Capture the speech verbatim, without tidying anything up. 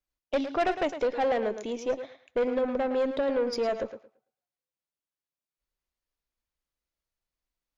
El coro festeja la noticia del nombramiento anunciado.